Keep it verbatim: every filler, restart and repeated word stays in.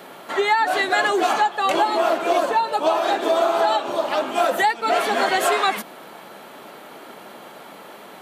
פגיעה שממנה הושתת העולם, זה המקום כאן שנמצא, זה קודש הקודשים עצמו.